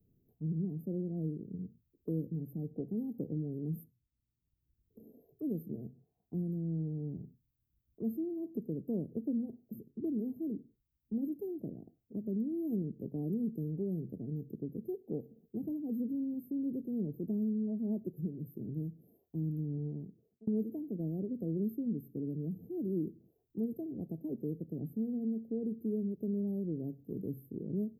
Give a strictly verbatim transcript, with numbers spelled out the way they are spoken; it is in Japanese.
あのまあそれぐらいで、まあ、最高かなと思います。でですね、あのー、そうなってくると、やっぱりも、でもやはり文字単価がやっぱりにえんとか にてんご 円とかになってくると結構なかなか自分の心理的にも負担がかかってくるんですよね。あのー、文字単価が上がることは嬉しいんですけれども、やはり文字単価が高いということはそれなりのクオリティを求められるわけですよね。